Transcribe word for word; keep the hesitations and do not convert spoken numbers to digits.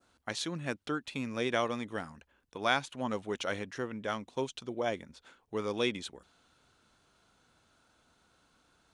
I soon had thirteen laid out on the ground, the last one of which I had driven down close to the wagons, where the ladies were.